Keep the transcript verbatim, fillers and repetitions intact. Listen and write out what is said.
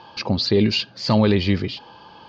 Os conselhos são elegíveis.